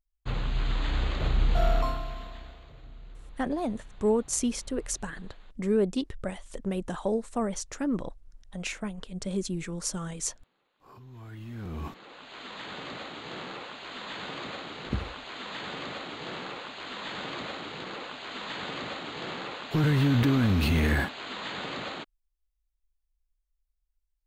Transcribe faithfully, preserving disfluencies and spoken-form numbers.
At length Broad ceased to expand, drew a deep breath that made the whole forest tremble, and shrank into his usual size. Who are you? What are you doing here?